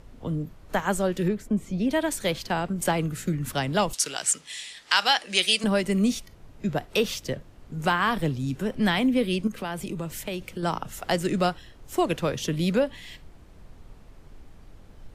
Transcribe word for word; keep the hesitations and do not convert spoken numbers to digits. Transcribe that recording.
Und da sollte höchstens jeder das Recht haben, seinen Gefühlen freien Lauf zu lassen. Aber wir reden heute nicht über echte, wahre Liebe. Nein, wir reden quasi über Fake Love, also über vorgetäuschte Liebe.